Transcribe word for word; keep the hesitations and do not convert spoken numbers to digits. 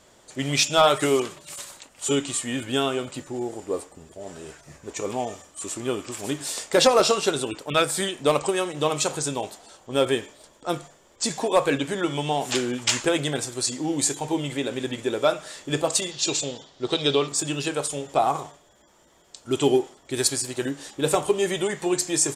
Une Mishnah que ceux qui suivent bien Yom Kippour doivent comprendre et naturellement se souvenir de tout ce qu'on dit. Kachar la change chez les Orites. On a vu dans la première, dans la Mishnah précédente, on avait un petit court rappel depuis le moment de, du Perek Gimel cette fois-ci, où il s'est trempé au mikvé, il a mis la big de Laban, il est parti sur son, le Kohen Gadol, s'est dirigé vers son par, le taureau, qui était spécifique à lui. Il a fait un premier vidouille pour expier ses